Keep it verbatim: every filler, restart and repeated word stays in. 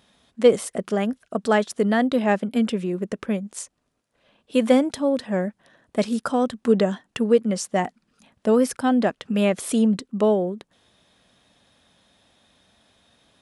This, at length, obliged the nun to have an interview with the prince. He then told her that he called Buddha to witness that, though his conduct may have seemed bold,